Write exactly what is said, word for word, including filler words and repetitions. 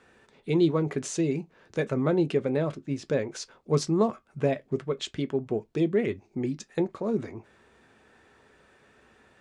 Anyone could see that the money given out at these banks was not that with which people bought their bread, meat and clothing.